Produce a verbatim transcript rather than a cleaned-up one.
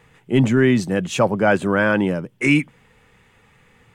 injuries and had to shuffle guys around. You have eight